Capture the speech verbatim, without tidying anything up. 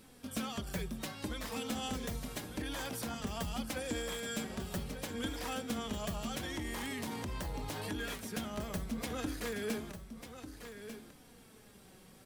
تاخذ من حناني كلها تاخذ من حناني كلها تاخذ